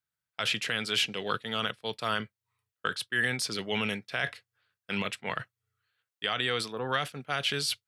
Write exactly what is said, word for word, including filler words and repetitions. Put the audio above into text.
how she transitioned to working on it full-time, her experience as a woman in tech, and much more. The audio is a little rough in patches,